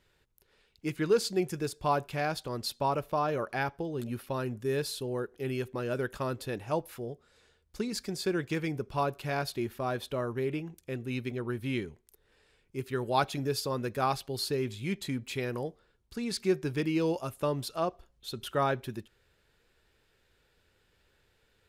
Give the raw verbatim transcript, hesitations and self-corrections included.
If you're listening to this podcast on Spotify or Apple and you find this or any of my other content helpful, please consider giving the podcast a five-star rating and leaving a review. If you're watching this on the Gospel Saves YouTube channel, please give the video a thumbs up, subscribe to the channel.